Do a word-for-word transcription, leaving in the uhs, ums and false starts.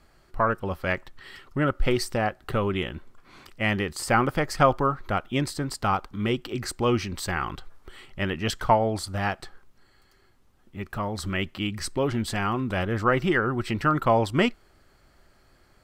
particle effect, we're going to paste that code in. And it's soundeffectshelper.instance.makeExplosionSound. And it just calls that, it calls make explosion sound, that is right here, which in turn calls make